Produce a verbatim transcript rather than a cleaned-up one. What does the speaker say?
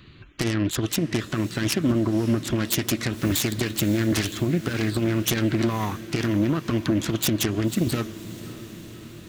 Tayang Sochin Tirtang Tranship Mango Woman Suma Cheti Kertang Shirjar Jinyam Jirsuni Parizong Yang Chiang Bila, Tirang Nima Tangpun Sochin Chewinjin Zat.